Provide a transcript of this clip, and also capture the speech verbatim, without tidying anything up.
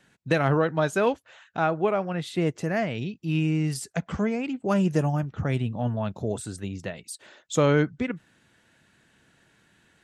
that I wrote myself. Uh, what I want to share today is a creative way that I'm creating online courses these days. So, bit of